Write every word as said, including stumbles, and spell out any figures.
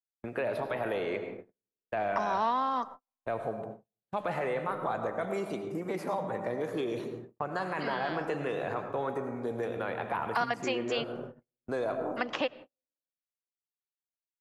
ฉันก็เลยชอบไปทะเลแต่อ๋อแต่ผมชอบไปทะเลมากกว่าแต่ก็มีสิ่งที่ไม่ชอบเหมือนกันก็คือพอนั่งนานๆแล้วมันจะเหนื่อยครับตัวมันจะเหนื่อยๆหน่อยอากาศมันชื้นๆเหนื่อยมันเค็ม